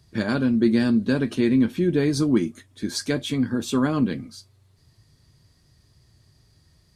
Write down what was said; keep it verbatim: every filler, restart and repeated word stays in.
pad and began dedicating a few days a week to sketching her surroundings.